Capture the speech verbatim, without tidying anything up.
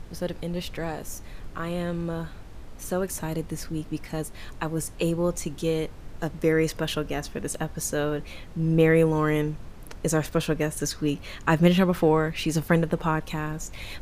episode of In Distress. I am uh, so excited this week because I was able to get a very special guest for this episode. Mary Lauren is our special guest this week. I've mentioned her before. She's a friend of the podcast,